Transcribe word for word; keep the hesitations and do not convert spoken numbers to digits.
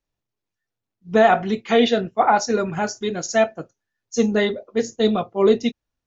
Their application for asylum has been accepted, since they victims of political